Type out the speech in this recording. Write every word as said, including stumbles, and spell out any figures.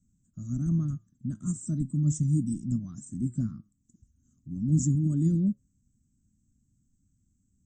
gharama na athari kwa mashahidi na waathirika. Uamuzi huo leo